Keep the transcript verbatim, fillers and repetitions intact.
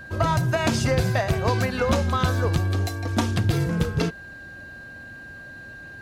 bá fẹ́ ṣe bẹ́ẹ̀ omi ló máa lò.